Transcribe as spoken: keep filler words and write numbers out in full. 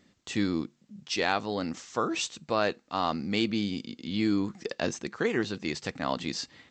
to Javelin first, but um, maybe you, as the creators of these technologies,